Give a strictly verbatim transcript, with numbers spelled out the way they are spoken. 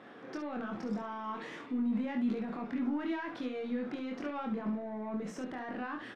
Nato da un'idea di Lega Coop Liguria che io e Pietro abbiamo messo a terra